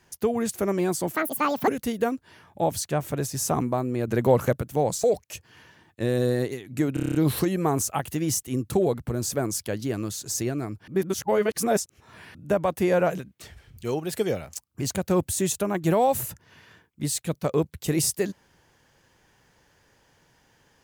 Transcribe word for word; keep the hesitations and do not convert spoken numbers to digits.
Historiskt fenomen som fanns i Sverige förr i tiden avskaffades i samband med regalskeppet Vasa och eh, Gudrun Schymans aktivistintåg på den svenska genusscenen. Vi ska ju växnas debattera... Jo, det ska vi göra. Vi ska ta upp systrarna Graf. Vi ska ta upp Kristel.